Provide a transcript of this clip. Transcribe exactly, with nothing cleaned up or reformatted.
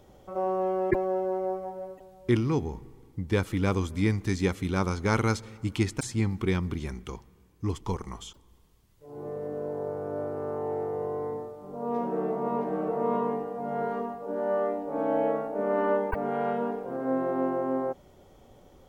El lobo, de afilados dientes y afiladas garras y que está siempre hambriento. Los cornos.